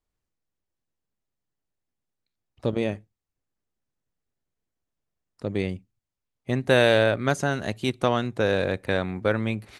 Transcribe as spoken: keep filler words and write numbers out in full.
طبيعي. طبيعي. انت مثلا اكيد طبعا انت كمبرمج